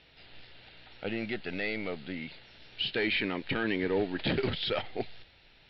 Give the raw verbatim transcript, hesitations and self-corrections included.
I didn't get the name of the station I'm turning it over to, so